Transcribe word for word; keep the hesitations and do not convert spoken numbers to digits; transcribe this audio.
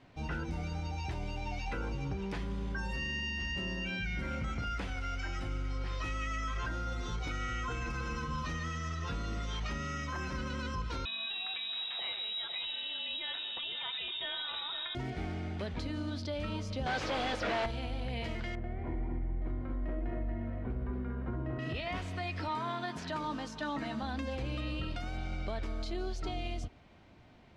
But Tuesday's just as bad. Yes, they call it stormy, stormy Monday, but Tuesday's